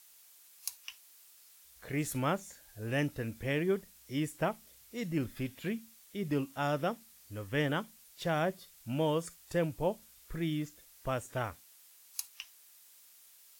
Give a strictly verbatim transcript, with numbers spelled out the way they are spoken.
Christmas, Lenten period, Easter, Eid al-Fitr, Eid al-Adha, novena, church, mosque, temple, priest, pastor.